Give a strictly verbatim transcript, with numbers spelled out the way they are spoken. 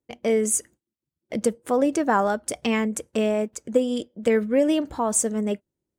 is de- fully developed, and it they they're really impulsive, and they